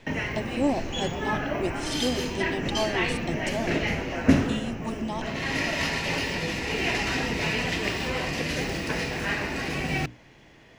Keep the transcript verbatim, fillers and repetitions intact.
If Europe had not withstood the notorious Attila, he would not have